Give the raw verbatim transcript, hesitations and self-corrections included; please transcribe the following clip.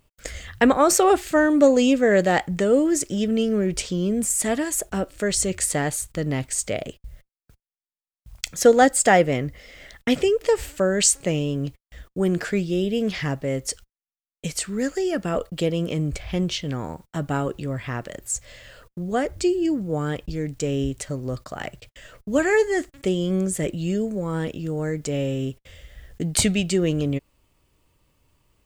I'm also a firm believer that those evening routines set us up for success the next day. So let's dive in. I think the first thing when creating habits, it's really about getting intentional about your habits. What do you want your day to look like? What are the things that you want your day to be doing in your